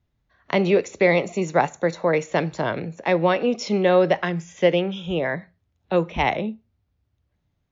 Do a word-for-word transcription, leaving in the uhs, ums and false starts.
and you experience these respiratory symptoms, I want you to know that I'm sitting here, okay?